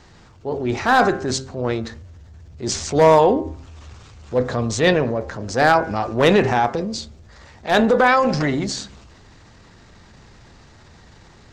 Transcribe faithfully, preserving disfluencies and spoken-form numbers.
What we have at this point is flow, what comes in and what comes out, not when it happens, and the boundaries,